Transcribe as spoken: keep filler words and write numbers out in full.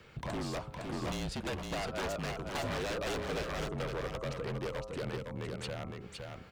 Kyllä, kyllä. Niin sitten, niin, että jos me ajatteletaan joku vuoden takaisin India-kastia, niin sehän